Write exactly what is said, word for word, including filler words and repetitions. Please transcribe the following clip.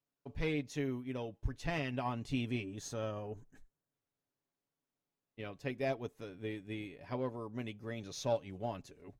paid to, you know, pretend on T V, so, you know, take that with the, the, the however many grains of salt you want to.